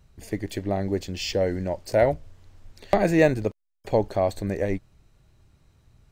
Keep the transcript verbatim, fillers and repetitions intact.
figurative language and show, not tell. That is the end of the podcast on the A